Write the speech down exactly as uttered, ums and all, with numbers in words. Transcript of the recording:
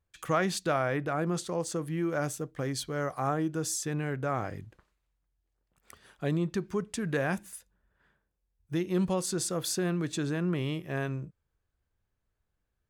Christ died, I must also view as a place where I, the sinner, died. I need to put to death the impulses of sin which is in me and